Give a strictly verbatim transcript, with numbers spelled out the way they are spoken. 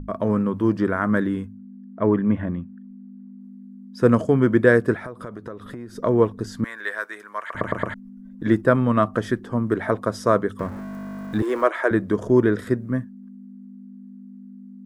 أو النضوج العملي أو المهني. سنقوم ببداية الحلقة بتلخيص أول قسمين لهذه المرحلة اللي تم مناقشتهم بالحلقة السابقة، اللي هي مرحلة دخول الخدمة